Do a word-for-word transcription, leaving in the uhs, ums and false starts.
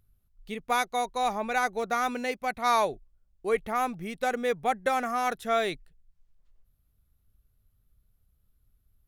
कृपा क के हमरा गोदाम नहि पठाउ। ओहिठाम भीतरमे बड्ड अन्हार छैक।